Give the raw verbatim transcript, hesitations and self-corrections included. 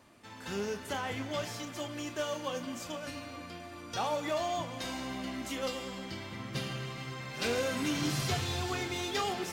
刻在我心中你的温存到永久，和你相依为命永